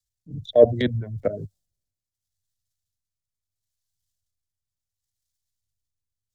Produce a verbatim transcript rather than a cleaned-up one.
صعب جدا فعلا.